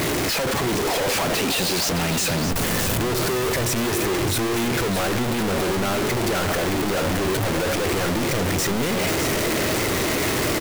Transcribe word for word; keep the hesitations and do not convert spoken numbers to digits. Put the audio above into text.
So probably the qualified teachers is the main thing. दोस्तों ऐसी ऐसे जोई कमाली की मदद नाल की जानकारी पंजाबी को हमारे लगे आंदी एमपीसी में